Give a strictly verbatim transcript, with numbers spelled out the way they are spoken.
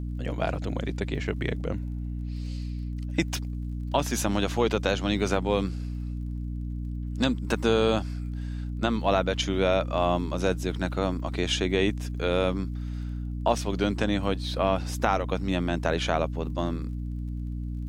nagyon várhatunk majd itt a későbbiekben. Itt azt hiszem, hogy a folytatásban igazából nem, tehát ö, nem alábecsülve a, az edzőknek a, a készségeit, ö, az fog dönteni, hogy a sztárokat milyen mentális állapotban